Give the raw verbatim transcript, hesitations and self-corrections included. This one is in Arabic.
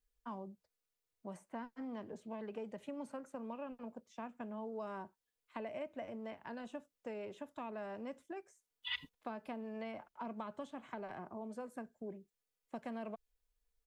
اقعد واستنى الاسبوع اللي جاي. ده في مسلسل مره انا ما كنتش عارفه ان هو حلقات، لان انا شفت شفته على نتفليكس، فكان أربعتاشر حلقه، هو مسلسل كوري، فكان